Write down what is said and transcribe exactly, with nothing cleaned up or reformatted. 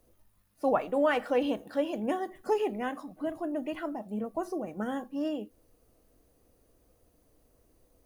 สวยด้วยเคยเห็นเคยเห็นงานเคยเห็นงานของเพื่อนคนหนึ่งที่ทำแบบนี้แล้วก็สวยมากพี่